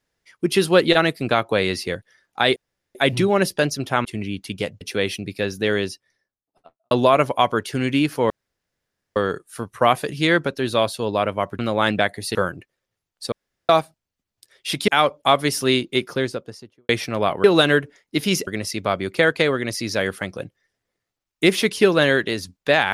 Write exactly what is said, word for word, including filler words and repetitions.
which is what Yannick Ngakoue is here. I, I do want to spend some time opportunity to get situation because there is a lot of opportunity for, for, for profit here, but there's also a lot of opportunity. The linebackers burned. So off, Shakir out, obviously it clears up the situation a lot. Shaquille Leonard, if he's, we're going to see Bobby Okereke, we're going to see Zaire Franklin. If Shaquille Leonard is back,